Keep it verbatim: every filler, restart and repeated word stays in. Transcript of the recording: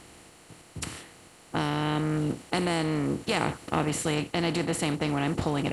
Um, and then, yeah, obviously, and I do the same thing when I'm pulling it